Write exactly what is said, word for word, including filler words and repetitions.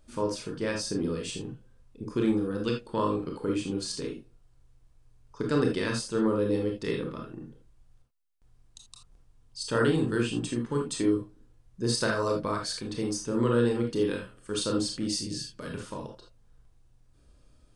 defaults for gas simulation, including the Redlich-Kwong equation of state. Click on the Gas Thermodynamic Data button. Starting in version two point two, this dialog box contains thermodynamic data for some species by default.